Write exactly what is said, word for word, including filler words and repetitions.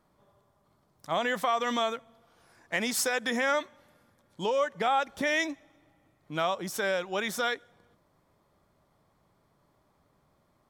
Honor your father and mother. And he said to him, Lord, God, King. No, he said, what did he say?